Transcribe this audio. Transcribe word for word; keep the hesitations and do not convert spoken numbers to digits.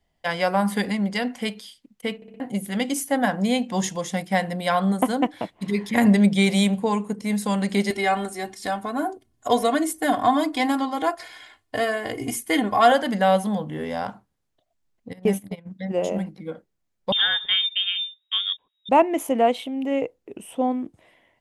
Ya yalan söylemeyeceğim. Tek tek izlemek istemem. Niye boşu boşuna kendimi yalnızım? Bir de kendimi geriyim, korkutayım, sonra gece de yalnız yatacağım falan. O zaman istemem. Ama genel olarak e, isterim. Arada bir lazım oluyor ya. E, ne bileyim, benim hoşuma Kesinlikle. gidiyor. Ben mesela şimdi son